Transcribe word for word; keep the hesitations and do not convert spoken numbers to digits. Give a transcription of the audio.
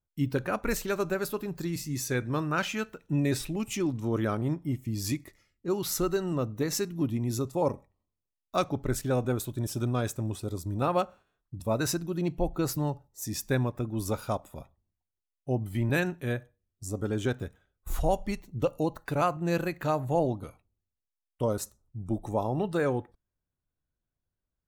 И така през хиляда деветстотин тридесет и седма нашият неслучил дворянин и физик е осъден на десет години затвор. Ако през хиляда деветстотин и седемнадесета му се разминава, двадесет години по-късно системата го захапва. Обвинен е, забележете, в опит да открадне река Волга. Тоест, буквално да я от...